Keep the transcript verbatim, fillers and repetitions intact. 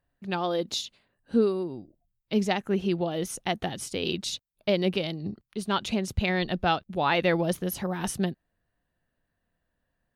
acknowledge who exactly he was at that stage. And again, is not transparent about why there was this harassment.